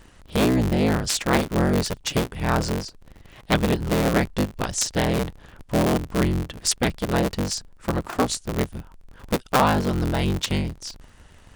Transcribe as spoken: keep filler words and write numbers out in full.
Here and there are straight rows of cheap houses, evidently erected by staid, broad-brimmed speculators from across the river, with eyes on the main chance.